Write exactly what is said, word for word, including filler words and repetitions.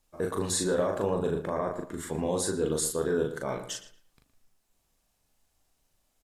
È considerata una delle parate più famose della storia del calcio.